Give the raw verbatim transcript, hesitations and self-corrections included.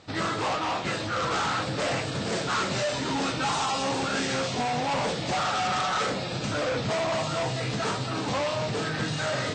You're gonna get your ass kicked. I'll give you a dollar and you won't turn. There's all no things out to hold.